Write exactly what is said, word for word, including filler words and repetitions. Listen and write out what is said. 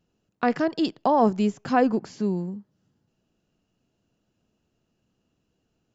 I can't eat all of this Kalguksu